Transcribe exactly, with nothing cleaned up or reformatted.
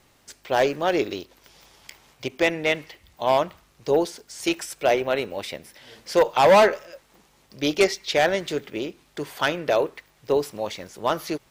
primarily dependent on those six primary motions. So our biggest challenge would be to find out those motions. Once you